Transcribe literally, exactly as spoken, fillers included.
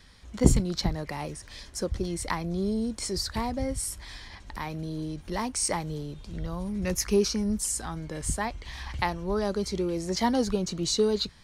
This is a new channel, guys, so please, I need subscribers, I need likes, I need, you know, notifications on the site. And what we are going to do is the channel is going to be so educational.